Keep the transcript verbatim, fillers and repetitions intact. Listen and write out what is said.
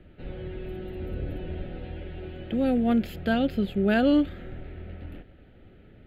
Do I want stealth as well?